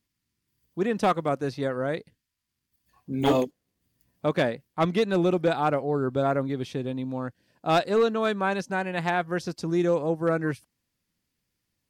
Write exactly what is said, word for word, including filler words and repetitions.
We didn't talk about this yet, right? No. Okay, I'm getting a little bit out of order, but I don't give a shit anymore. Uh, Illinois minus nine and a half versus Toledo over under